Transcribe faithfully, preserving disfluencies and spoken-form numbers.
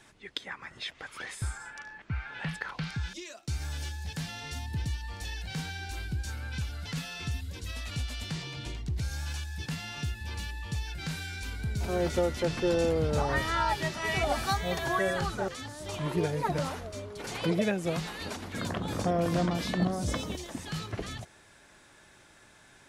雪山に出発です。Let's go! Yeah!はい、到着。雪だ、雪だ。雪だぞ。お邪魔します。